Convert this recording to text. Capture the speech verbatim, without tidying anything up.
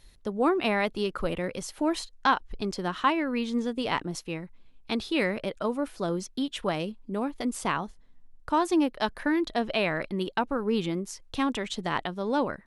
The warm air at the equator is forced up into the higher regions of the atmosphere, and here it overflows each way, north and south, causing a, a current of air in the upper regions counter to that of the lower.